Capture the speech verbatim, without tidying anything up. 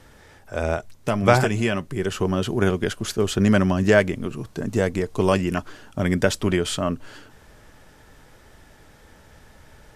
Tämä on mielestäni hieno piirre suomalaisessa urheilukeskustelussa nimenomaan jääkiekon suhteen. Jääkiekko lajina, ainakin tässä studiossa on